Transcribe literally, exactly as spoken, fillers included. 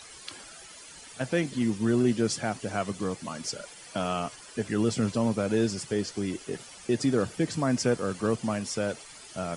I think you really just have to have a growth mindset. Uh, if your listeners don't know what that is, it's basically it, it's either a fixed mindset or a growth mindset. Uh,